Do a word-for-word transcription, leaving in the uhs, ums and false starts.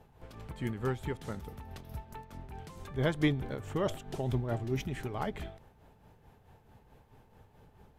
at the University of Twente. There has been a first quantum revolution, if you like.